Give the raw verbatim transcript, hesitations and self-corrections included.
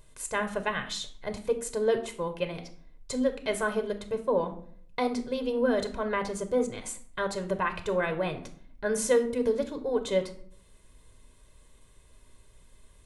staff of ash, and fixed a loach-fork in it, to look as I had looked before, and leaving word upon matters of business, out of the back door I went, and so through the little orchard